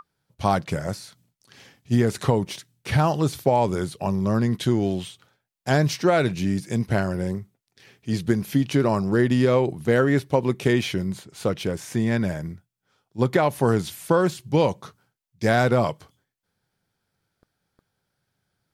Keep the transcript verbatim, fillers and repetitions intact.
podcasts. He has coached countless fathers on learning tools and strategies in parenting. He's been featured on radio, various publications such as C N N. Look out for his first book, Dad Up.